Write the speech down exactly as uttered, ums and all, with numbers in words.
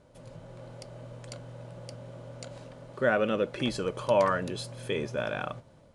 grab another piece of the car and just phase that out.